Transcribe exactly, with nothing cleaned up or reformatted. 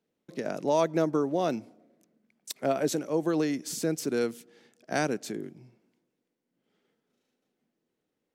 Look at log number one uh, is an overly sensitive attitude.